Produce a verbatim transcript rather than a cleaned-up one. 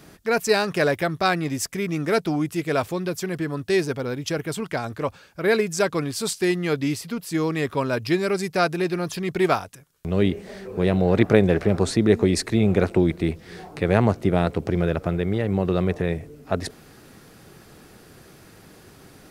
grazie anche alle campagne di screening gratuiti che la Fondazione Piemontese per la ricerca sul cancro realizza con il sostegno di istituzioni e con la generosità delle donazioni private. Noi vogliamo riprendere il prima possibile con gli screening gratuiti che avevamo attivato prima della pandemia, in modo da mettere a disposizione